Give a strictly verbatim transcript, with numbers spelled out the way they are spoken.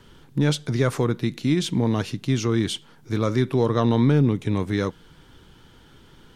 μιας διαφορετικής μοναχικής ζωής, δηλαδή του οργανωμένου κοινοβιακού.